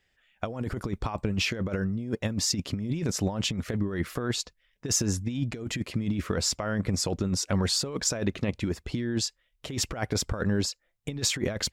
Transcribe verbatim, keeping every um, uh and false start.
I want to quickly pop in and share about our new M C community that's launching February first. This is the go-to community for aspiring consultants, and we're so excited to connect you with peers, case practice partners, industry experts,